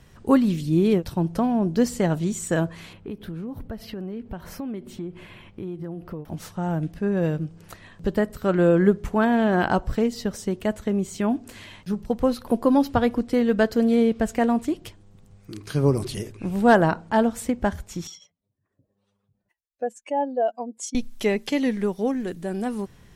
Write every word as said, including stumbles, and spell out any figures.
Olivier, trente ans de service, est toujours passionné par son métier. Et donc, on fera un peu, euh, peut-être le, le point après sur ces quatre émissions. Je vous propose qu'on commence par écouter le bâtonnier Pascal Antique. Très volontiers. Voilà, alors c'est parti. Pascal Antique, quel est le rôle d'un avocat ?